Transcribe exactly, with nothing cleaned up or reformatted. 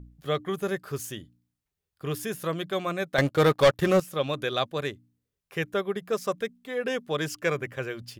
ପ୍ରକୃତରେ ଖୁସି। କୃଷି ଶ୍ରମିକମାନେ ତାଙ୍କର କଠିନ ଶ୍ରମ ଦେଲା ପରେ କ୍ଷେତଗୁଡ଼ିକ ସତେ କେଡ଼େ ପରିଷ୍କାର ଦେଖାଯାଉଛି!